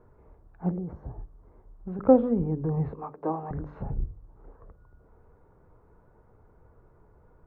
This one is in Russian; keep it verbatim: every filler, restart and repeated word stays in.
Алиса, закажи еду из Макдональдса.